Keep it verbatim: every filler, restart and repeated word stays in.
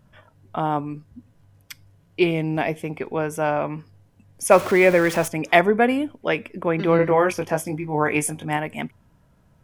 Um, in, I think it was um, South Korea, they were testing everybody, like going door to door, so testing people who were asymptomatic and